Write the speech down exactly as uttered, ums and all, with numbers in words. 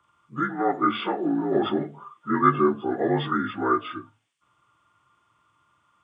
Dynmôr is sa ûnnoazel, je lit him fan alles wiis meitsje.